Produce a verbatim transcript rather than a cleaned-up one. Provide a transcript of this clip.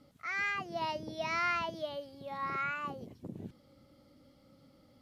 Ai, ai, ai, ai, ai.